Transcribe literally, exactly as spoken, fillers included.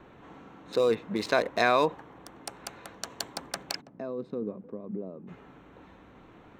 So if beside L, L also got problem.